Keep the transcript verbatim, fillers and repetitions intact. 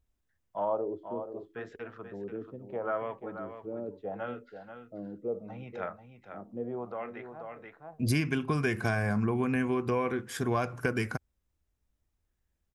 और उस वक्त उस पे सिर्फ दूरदर्शन के अलावा कोई दूसरा चैनल अ, उपलब्ध नहीं था। आपने भी वो दौर देखा है? जी बिल्कुल देखा है, हम लोगों ने वो दौर शुरुआत का देखा।